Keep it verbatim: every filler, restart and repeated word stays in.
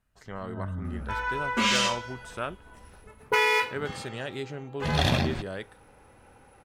αθλήματα που υπάρχουν κινητές. Τέτα θα κάνω φουτσάλ. Έπαιξε η ΑΕΚ, είχε πολλούς τραυματίες η ΑΕΚ.